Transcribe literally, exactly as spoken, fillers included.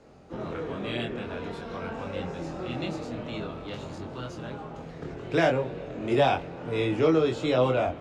correspondientes, las luces correspondientes, en ese sentido, y allí se puede hacer algo. Claro, mirá, eh, yo lo decía ahora